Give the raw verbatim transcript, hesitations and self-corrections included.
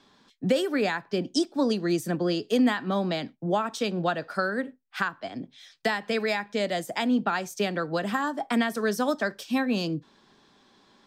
They reacted equally reasonably in that moment, watching what occurred happen, that they reacted as any bystander would have, and as a result are carrying